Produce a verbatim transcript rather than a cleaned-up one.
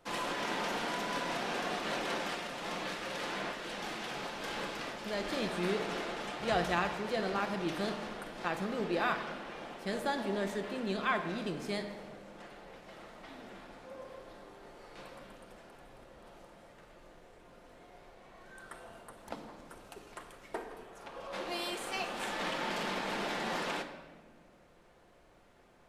现在这一局，李晓霞逐渐的拉开比分，打成六比二。前三局呢是丁宁二比一领先。